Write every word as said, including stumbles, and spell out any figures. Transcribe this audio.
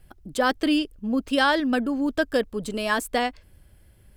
जात्तरी मुथियालमडुवु तक्कर पुज्जने आस्तै